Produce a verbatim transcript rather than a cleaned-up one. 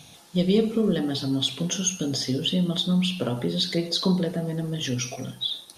Hi havia problemes amb els punts suspensius i amb els noms propis escrits completament en majúscules.